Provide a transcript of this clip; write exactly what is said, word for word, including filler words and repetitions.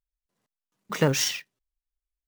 Cloche.